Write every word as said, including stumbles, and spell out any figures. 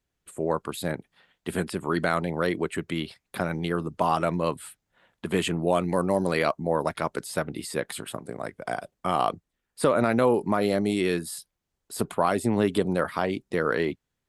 four percent defensive rebounding rate, which would be kind of near the bottom of Division One. We're normally up more like up at seventy-six or something like that. Um, so, and I know Miami is surprisingly, given their height, they're a